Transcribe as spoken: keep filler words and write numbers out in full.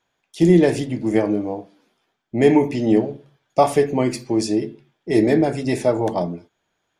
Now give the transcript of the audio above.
Quel est l'avis du Gouvernement ? Même opinion, parfaitement exposée, et même avis défavorable.